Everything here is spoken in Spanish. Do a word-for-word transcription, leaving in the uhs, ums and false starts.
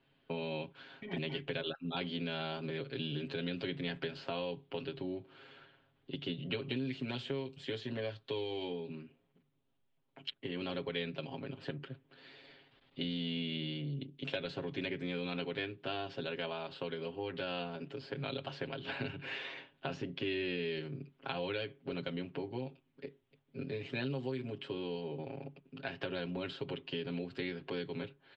o tenía que esperar las máquinas, medio- el entrenamiento que tenías pensado, ponte tú. Y que yo, yo en el gimnasio sí o sí me gasto eh, una hora cuarenta más o menos, siempre. Y, y claro, esa rutina que tenía de una hora cuarenta se alargaba sobre dos horas, entonces no, la pasé mal. Así que ahora, bueno, cambié un poco. Eh, En general no voy mucho a esta hora de almuerzo porque no me gusta ir después de comer.